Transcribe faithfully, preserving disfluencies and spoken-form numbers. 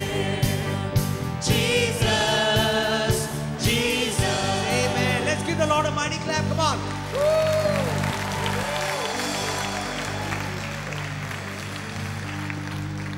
Jesus, Jesus. Amen. Let's give the Lord a mighty clap. Come on. Woo.